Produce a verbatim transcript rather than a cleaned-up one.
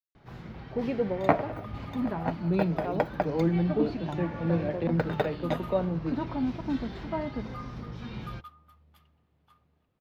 고기도 먹을까? 메인 the old Mentos said in an attempt to strike a conversation. 부족하면 조금 더 추가해도 돼.